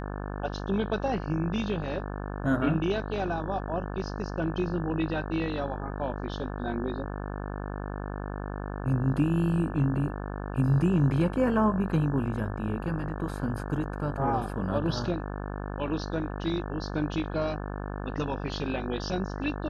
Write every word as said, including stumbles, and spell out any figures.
अच्छा तुम्हें पता है हिंदी जो है हाँ हाँ। इंडिया के अलावा और किस किस कंट्रीज में बोली जाती है या वहाँ का ऑफिशियल लैंग्वेज है? हिंदी इंडी हिंदी इंडिया के अलावा भी कहीं बोली जाती है क्या? मैंने तो संस्कृत का थोड़ा हाँ, सुना और था। उसका और उस कंट्री उस कंट्री का मतलब ऑफिशियल लैंग्वेज संस्कृत तो